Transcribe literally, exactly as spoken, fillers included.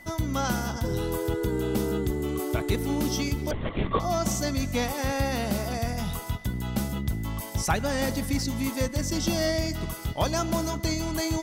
amar. Pra que fugir? Você me quer. Saiba, é difícil viver desse jeito. Olha, amor, não tenho nenhum